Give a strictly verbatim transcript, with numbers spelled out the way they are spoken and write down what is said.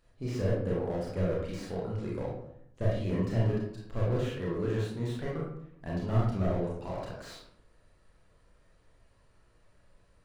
He said they were altogether peaceful and legal, that he intended to publish a religious newspaper and not to meddle with politics.